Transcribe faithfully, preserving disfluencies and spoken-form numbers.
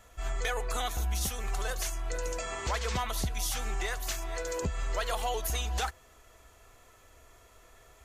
Barrel guns be shooting clips. Why your mama she be shooting dips? Why your whole team duck?